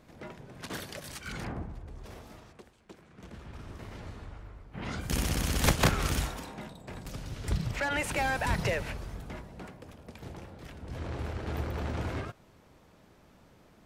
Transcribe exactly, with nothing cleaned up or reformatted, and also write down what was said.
Friendly Scarab active.